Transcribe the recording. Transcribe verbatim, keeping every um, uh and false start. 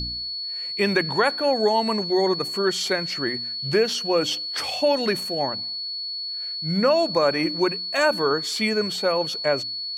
In the Greco-Roman world of the first century, this was totally foreign. Nobody would ever see themselves as